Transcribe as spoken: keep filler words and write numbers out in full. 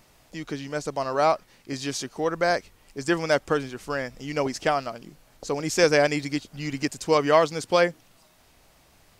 you because you messed up on a route is just your quarterback. It's different when that person's your friend and you know he's counting on you. So when he says, hey, I need to get you to get to twelve yards in this play,